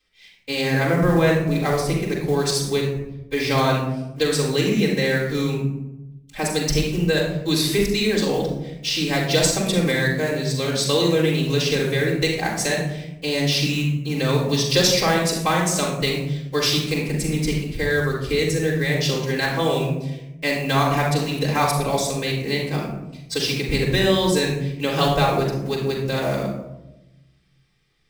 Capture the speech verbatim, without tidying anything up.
And I remember when we, I was taking the course with Bijan, there was a lady in there who has been taking the, who was fifty years old. She had just come to America and is learn, slowly learning English. She had a very thick accent, and she, you know, was just trying to find something where she can continue taking care of her kids and her grandchildren at home and not have to leave the house, but also make an income. So she could pay the bills and, you know, help out with, with, with the,